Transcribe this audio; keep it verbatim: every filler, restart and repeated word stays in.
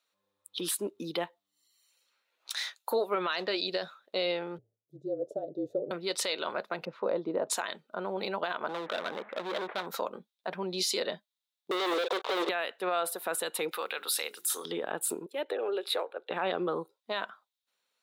Hilsen Ida. God reminder, Ida. Øhm, de der med tegn, det er jo sjovt, når vi har talt om, at man kan få alle de der tegn, og nogen ignorerer man, nogen gør man ikke, og vi alle sammen får den, at hun lige siger det. Jeg, det var også det første, jeg tænkte på, da du sagde det tidligere, at sådan, ja, det er jo lidt sjovt, at det har jeg med. Ja.